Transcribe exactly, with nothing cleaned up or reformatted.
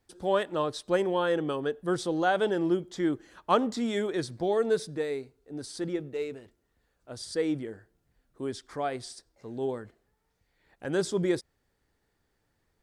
point, and I'll explain why in a moment. Verse eleven in Luke two, unto you is born this day in the city of David a Savior, who is Christ the Lord. And this will be a